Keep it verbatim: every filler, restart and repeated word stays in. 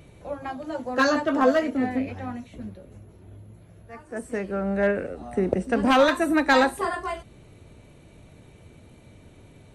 ওড়নাগুলো কালারটা ভালো লাগে তোমার এটা অনেক সুন্দর দেখতেছে গঙ্গার থ্রি পিসটা ভালো লাগছে না কালার